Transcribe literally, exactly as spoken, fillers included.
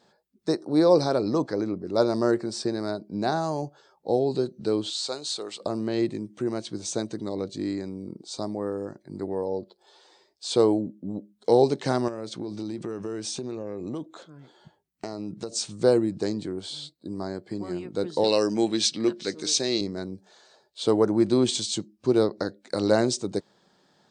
that we all had a look a little bit, Latin American cinema. Now, all the, those sensors are made in pretty much with the same technology and somewhere in the world. So w- all the cameras will deliver a very similar look. Right. And that's very dangerous, in my opinion, that all our movies look Absolutely. like the same. And so what we do is just to put a, a, a lens that the